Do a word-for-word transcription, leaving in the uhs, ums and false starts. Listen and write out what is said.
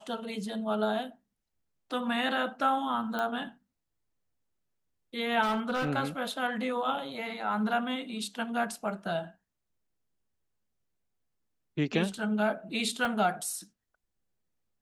Coastal region वाला है। तो मैं रहता हूँ आंध्रा में। ये आंध्रा का हम्म। स्पेशलिटी हुआ, ये आंध्रा में ईस्टर्न घाट्स पड़ता है। ठीक है। ईस्टर्न घाट ईस्टर्न घाट्स